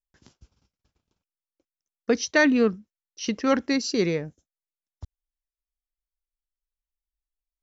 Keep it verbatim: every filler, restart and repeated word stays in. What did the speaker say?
почтальон четвертая серия